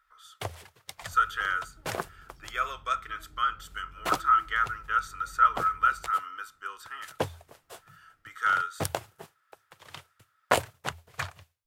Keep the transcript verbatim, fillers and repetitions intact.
such as the yellow bucket and sponge spent more time gathering dust in the cellar and less time in Miss Bill's hands. Because